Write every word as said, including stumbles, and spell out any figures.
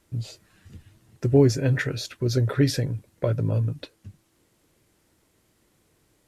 The boy's interest was increasing by the moment.